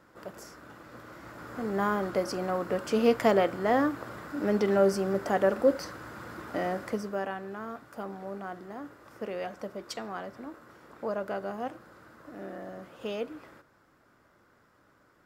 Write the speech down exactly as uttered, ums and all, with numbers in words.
እና እንደዚህ ነው ወዶች ይሄ ከለለ ምንድነው እዚህ የምታደርጉት ክዝበራና ከሙን አለ ፍሬው ያልተፈጨ ማለት ነው ወረጋ ጋር ሄል